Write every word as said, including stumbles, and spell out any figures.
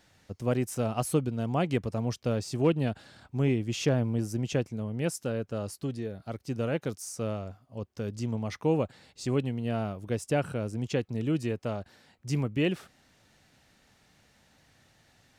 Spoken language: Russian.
творится особенная магия, потому что сегодня мы вещаем из замечательного места. Это студия Arctida Records от Димы Машкова. Сегодня у меня в гостях замечательные люди. Это Дима Бельф.